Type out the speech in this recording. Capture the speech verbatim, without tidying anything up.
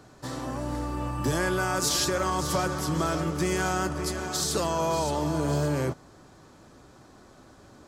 دل از شرافتمندیت صاحب